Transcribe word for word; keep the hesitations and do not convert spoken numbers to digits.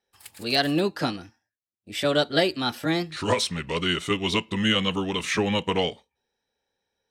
We got a newcomer. You showed up late, my friend. Trust me, buddy. If it was up to me, I never would have shown up at all.